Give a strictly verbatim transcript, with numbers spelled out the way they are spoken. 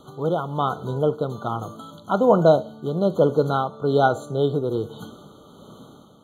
ഒരമ്മ നിങ്ങൾക്കും കാണും. അതുകൊണ്ട് എന്നെ കേൾക്കുന്ന പ്രിയ സ്നേഹിതരെ,